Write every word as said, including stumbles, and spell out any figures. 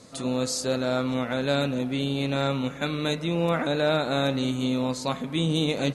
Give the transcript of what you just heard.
والسلام على نبينا محمد وعلى آله وصحبه أجمعين.